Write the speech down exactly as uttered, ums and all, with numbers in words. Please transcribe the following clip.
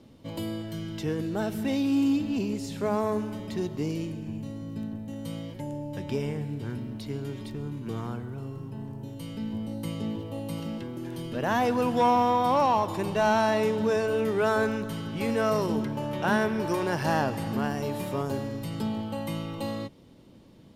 Turn my face from today again until tomorrow, but I will walk and I will run, you know I'm gonna have my fun.